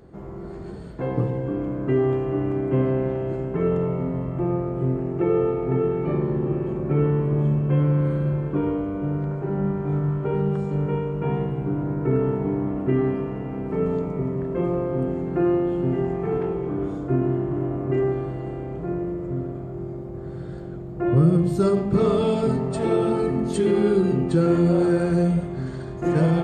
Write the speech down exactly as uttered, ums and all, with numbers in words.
ความสัมพันธ์ฉันชื่นใจ